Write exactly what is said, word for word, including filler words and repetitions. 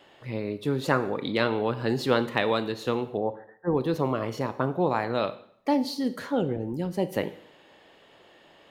OK，就像我一样，我很喜欢台湾的生活，那我就从马来西亚搬过来了。但是客人要在怎